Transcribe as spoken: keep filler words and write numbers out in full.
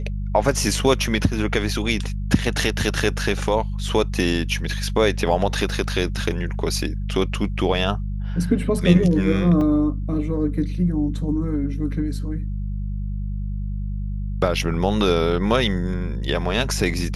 En fait, c'est soit tu maîtrises le clavier souris et t'es très très très très très fort, soit t'es, tu maîtrises pas et t'es vraiment très très très très nul, quoi. C'est soit tout, tout rien. Est-ce que tu penses qu'un Mais jour on verra mm, un, un joueur Rocket League en tournoi euh, jouer au clavier souris? bah, je me demande, euh, moi, il, m- il y a moyen que ça existe